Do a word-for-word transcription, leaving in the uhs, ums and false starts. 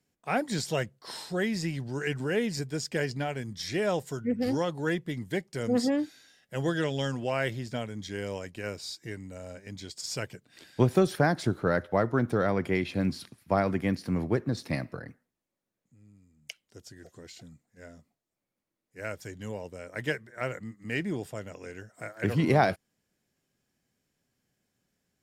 I'm just like crazy enraged that this guy's not in jail for mm-hmm. drug raping victims. Mm-hmm. And we're going to learn why he's not in jail, I guess, in uh, in just a second. Well, if those facts are correct, why weren't there allegations filed against him of witness tampering? Mm, that's a good question. Yeah. Yeah, if they knew all that. I get. I, maybe we'll find out later. I, I don't if you, know. Yeah.